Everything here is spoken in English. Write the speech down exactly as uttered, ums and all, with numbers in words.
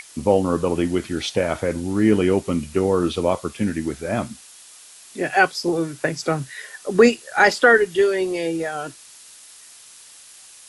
vulnerability with your staff had really opened doors of opportunity with them. Yeah, absolutely. Thanks, Don. We I started doing a uh,